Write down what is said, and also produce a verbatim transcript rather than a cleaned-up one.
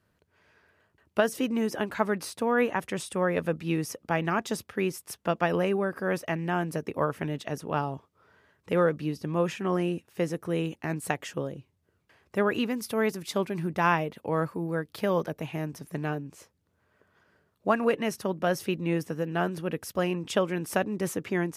BuzzFeed News uncovered story after story of abuse by not just priests, but by lay workers and nuns at the orphanage as well. They were abused emotionally, physically, and sexually. There were even stories of children who died or who were killed at the hands of the nuns. One witness told BuzzFeed News that the nuns would explain children's sudden disappearances